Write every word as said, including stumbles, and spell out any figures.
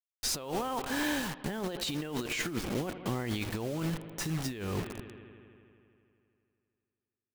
So, well, now that you know the truth, what are you going to do?